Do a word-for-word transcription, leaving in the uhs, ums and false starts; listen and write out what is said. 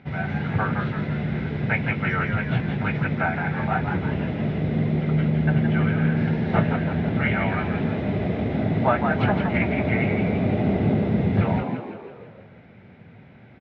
Thank you for your attention. Please sit back and relax. And enjoy this three hours. Like,